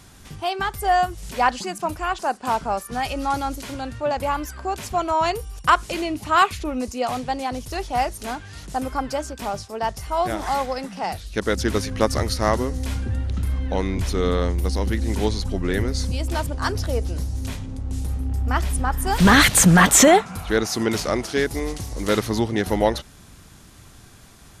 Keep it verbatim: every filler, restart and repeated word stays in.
Hey Matze, ja, du stehst vom Karstadt-Parkhaus, ne, in neunundneunzig in Fulda. Wir haben es kurz vor neun, ab in den Fahrstuhl mit dir und wenn du ja nicht durchhältst, ne, dann bekommt Jessica aus Fulda tausend ja. Euro in Cash. Ich habe erzählt, dass ich Platzangst habe und äh, das auch wirklich ein großes Problem ist. Wie ist denn das mit Antreten? Macht's Matze? Macht's Matze? Ich werde es zumindest antreten und werde versuchen, hier vor morgens